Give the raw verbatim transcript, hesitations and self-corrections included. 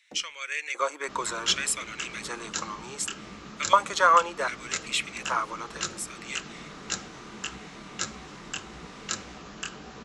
شماره نگاهی به گزارش‌های سالانه مجله اکونومیست و بانک جهانی درباره پیش‌بینی تحولات اقتصادی